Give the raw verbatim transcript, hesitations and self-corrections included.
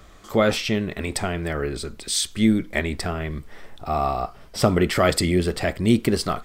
question, anytime there is a dispute, anytime uh, somebody tries to use a technique and it's not